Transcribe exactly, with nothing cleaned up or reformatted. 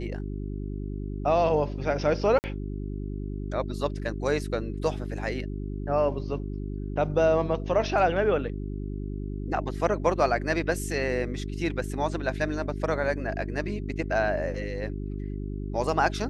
الحقيقة. اه هو في سع- سعيد صالح. اه بالظبط، كان كويس وكان تحفة في الحقيقة. اه بالظبط. طب ما ما تتفرجش على اجنبي ولا ايه؟ لا بتفرج برضو على أجنبي، بس آه، مش كتير. بس معظم الأفلام اللي أنا بتفرج عليها أجن- أجنبي بتبقى آه، معظمها أكشن.